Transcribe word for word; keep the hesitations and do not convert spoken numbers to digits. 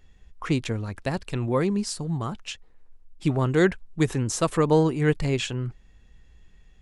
Creature like that can worry me so much? He wondered with insufferable irritation.